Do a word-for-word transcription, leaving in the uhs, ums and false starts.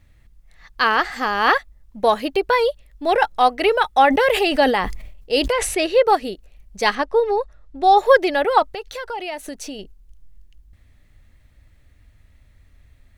ଆଃ! ବହିଟି ପାଇଁ ମୋର ଅଗ୍ରିମ ଅର୍ଡର ହେଇଗଲା! ଏଇଟା ସେହି ବହି ଯାହାକୁ ମୁଁ ବହୁ ଦିନରୁ ଅପେକ୍ଷା କରିଆସୁଛି।